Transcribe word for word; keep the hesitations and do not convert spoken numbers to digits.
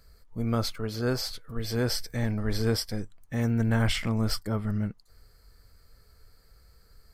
We must resist, resist, and resist it, and the nationalist government.